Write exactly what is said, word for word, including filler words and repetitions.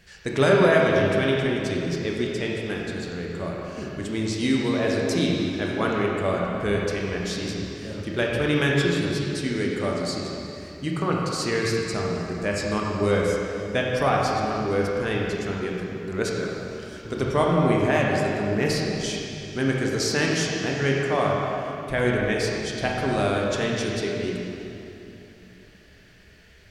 The global average in twenty twenty-two is every tenth match is a red card, which means you will, as a team, have one red card per ten-match season. If you play twenty matches, you'll see two red cards a season. You can't seriously tell me that that's not worth, that price is not worth paying to try and get the, the risk of it. But the problem we've had is that the message, remember, because the sanction, that red card, carried a message: tackle lower, change your technique.